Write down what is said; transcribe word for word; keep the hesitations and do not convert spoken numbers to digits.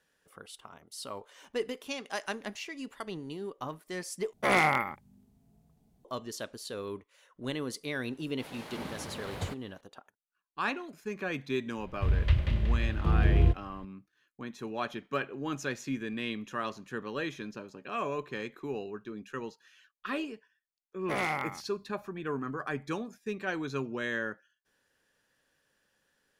first time. So, but but Cam, I, I'm I'm sure you probably knew of this of this episode when it was airing, even if you didn't necessarily tune in at the time. I don't think I did know about it when I um went to watch it, but once I see the name Trials and Tribulations, I was like, oh, okay, cool, we're doing Tribbles. I ugh, it's so tough for me to remember. I don't think I was aware